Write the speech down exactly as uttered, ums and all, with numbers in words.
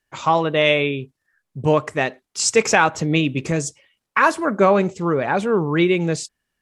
holiday book that sticks out to me, because as we're going through it, as we're reading this